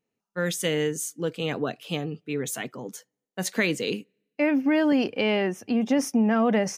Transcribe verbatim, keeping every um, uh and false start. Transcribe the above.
versus looking at what can be recycled. That's crazy. It really is. You just notice